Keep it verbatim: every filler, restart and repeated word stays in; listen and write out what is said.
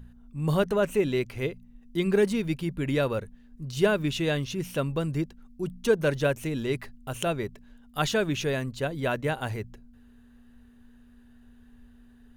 महत्त्वाचे लेख हे, इंग्रजी विकिपीडियावर ज्या विषयांशी संबंधित उच्च दर्जाचे लेख असावेत अशा विषयांच्या याद्या आहेत.